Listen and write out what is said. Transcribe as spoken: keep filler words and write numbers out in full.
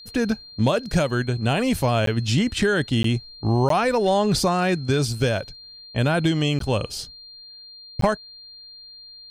mud-covered ninety-five Jeep Cherokee right alongside this vet, and I do mean close. Park